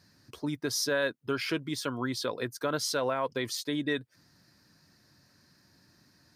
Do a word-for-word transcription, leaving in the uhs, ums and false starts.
complete the set. There should be some resale. It's going to sell out. They've stated